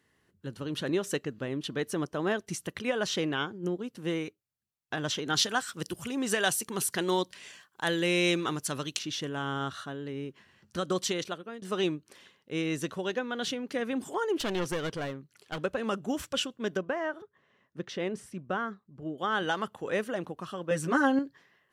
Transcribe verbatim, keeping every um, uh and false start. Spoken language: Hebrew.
לדברים שאני עוסקת בהם, שבעצם אתה אומר, תסתכלי על השינה, נורית, ועל השינה שלך, ותוכלי מזה להסיק מסקנות על um, המצב הרגשי שלך, על uh, טרדות שיש לך, כל מיני דברים. Uh, זה קורה גם עם אנשים עם כאבים כרוניים שאני עוזרת להם. הרבה פעמים הגוף פשוט מדבר, וכשאין סיבה ברורה למה כואב להם כל כך הרבה זמן,